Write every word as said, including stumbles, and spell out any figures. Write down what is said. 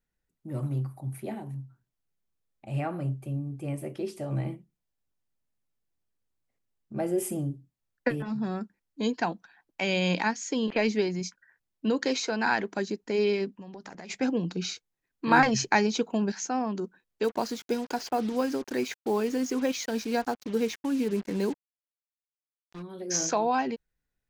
Meu amigo confiável. É, realmente tem, tem essa questão, né? Mas assim, é, Aham. Então, é assim que às vezes no questionário pode ter, vamos botar dez perguntas. Mas hum, a gente conversando, eu posso te perguntar só duas ou três coisas e o restante já tá tudo respondido, entendeu? ah, legal. Só ali.